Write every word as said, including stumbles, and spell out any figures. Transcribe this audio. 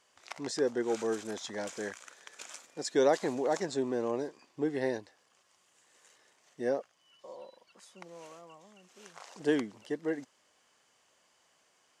Let me see that big old bird's nest you got there. That's good. I can I can zoom in on it. Move your hand. Yep. Oh, swimming all around my line too. Dude, get ready.